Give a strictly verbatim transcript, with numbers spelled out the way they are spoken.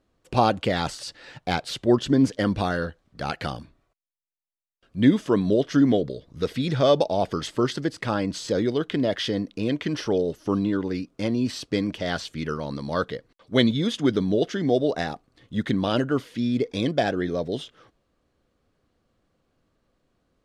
podcasts at sportsmans empire dot com. New from Moultrie Mobile, the Feed Hub offers first-of-its-kind cellular connection and control for nearly any spin cast feeder on the market. When used with the Moultrie Mobile app, you can monitor feed and battery levels,